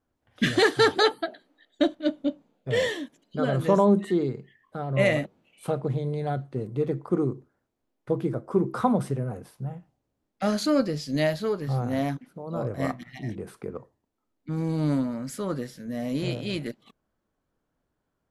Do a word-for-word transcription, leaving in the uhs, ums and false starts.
気がします。ええ、そうなんですだからそのうね。ちあのええ。作品になって出てくる時が来るかもしれないですね。あ、そうですね。そうですはい。ね。そうなれほんと、えばいいですけど。うん、そうですね。いいいいええです